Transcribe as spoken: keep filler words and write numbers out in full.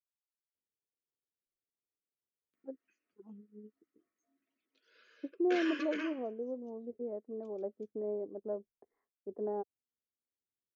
इसमें मतलब जो हॉलीवुड मूवी थी तुमने बोला कि इसमें मतलब इतना